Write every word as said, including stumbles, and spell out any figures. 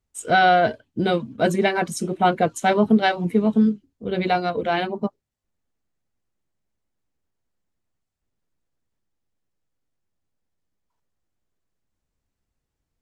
Äh, ne, also wie lange hattest du geplant gehabt? Zwei Wochen, drei Wochen, vier Wochen? Oder wie lange? Oder eine Woche?